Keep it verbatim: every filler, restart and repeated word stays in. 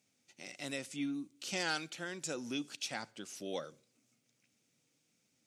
And if you can, turn to Luke chapter four.